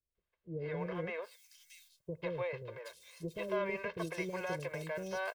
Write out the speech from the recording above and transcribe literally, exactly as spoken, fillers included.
y a unos amigos. ¿Qué fue esto? Mira, yo estaba viendo esta película que me encanta